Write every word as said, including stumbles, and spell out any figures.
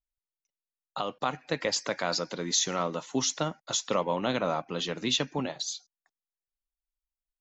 Al parc d'aquesta casa tradicional de fusta es troba un agradable jardí japonès.